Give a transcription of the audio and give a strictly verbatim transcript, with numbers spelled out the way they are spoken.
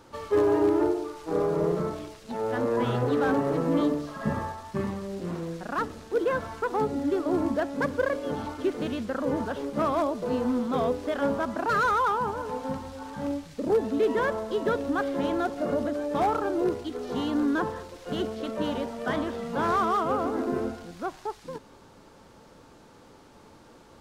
И в конце Иван Кузьмич. Раз у леса возле луга собрались четыре друга, чтобы носы разобрать. Вдруг глядят, идет машина, трубы в сторону и чинно все четыре стали ждать.